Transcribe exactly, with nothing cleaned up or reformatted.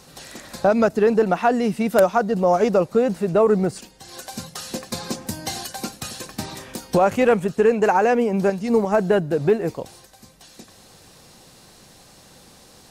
أما الترند المحلي، فيفا يحدد مواعيد القيد في الدوري المصري. وأخيرا في الترند العالمي، انفانتينو مهدد بالإيقاف.